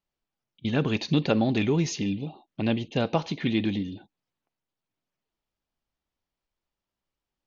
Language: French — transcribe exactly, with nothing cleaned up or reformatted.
Il abrite notamment des laurisylves, un habitat particulier de l'île.